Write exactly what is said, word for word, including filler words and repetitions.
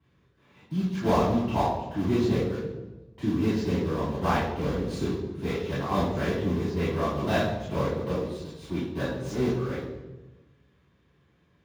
Each one talked to his neighbor. To his neighbor on the right story of soup, fish, and entree. To his neighbor on the left story of roast, sweet, and savory.